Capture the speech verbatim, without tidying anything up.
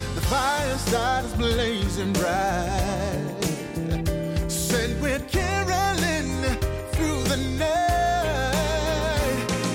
The fire starts blazing bright. Said we're caroling through the night.